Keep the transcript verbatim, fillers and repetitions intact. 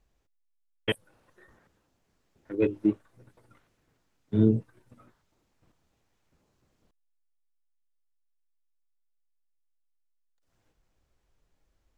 الحاجات دي. مم.